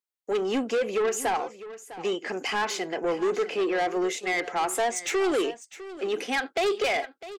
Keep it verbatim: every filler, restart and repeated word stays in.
When you give yourself the compassion that will lubricate your evolutionary process, truly, and you can't fake it,